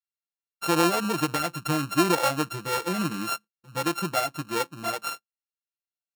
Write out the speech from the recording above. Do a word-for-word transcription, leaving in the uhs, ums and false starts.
So the Lord was about to turn Judah over to their enemies, but it's about to get much